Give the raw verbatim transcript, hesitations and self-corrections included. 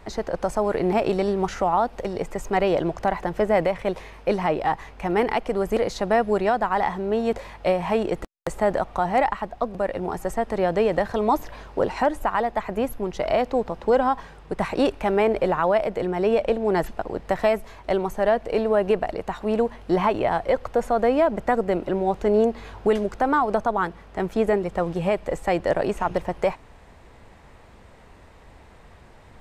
التصور النهائي للمشروعات الاستثمارية المقترح تنفيذها داخل الهيئة. كمان أكد وزير الشباب والرياضة على أهمية هيئة استاد القاهرة أحد أكبر المؤسسات الرياضية داخل مصر، والحرص على تحديث منشآته وتطويرها وتحقيق كمان العوائد المالية المناسبة واتخاذ المسارات الواجبة لتحويله لهيئة اقتصادية بتخدم المواطنين والمجتمع، وده طبعا تنفيذا لتوجيهات السيد الرئيس عبد الفتاح